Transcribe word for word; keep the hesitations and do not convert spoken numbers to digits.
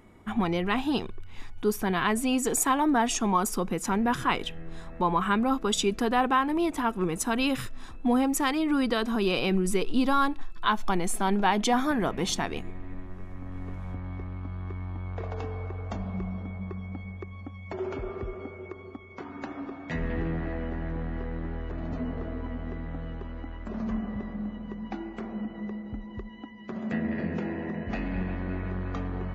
الرحمن الرحیم. دوستان عزیز، سلام بر شما، صبحتان بخیر. با ما همراه باشید تا در برنامه تقویم تاریخ مهمترین رویدادهای امروز ایران، افغانستان و جهان را بشنویم.